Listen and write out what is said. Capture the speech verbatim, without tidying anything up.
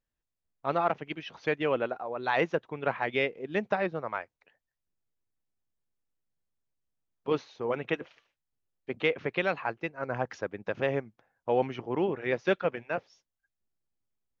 انا اعرف اجيب الشخصيه دي ولا لا، ولا عايزها تكون رايحه جايه؟ اللي انت عايزه انا معاك. بص، هو انا كده في كي... في كلا الحالتين انا هكسب، انت فاهم؟ هو مش غرور، هي ثقه بالنفس.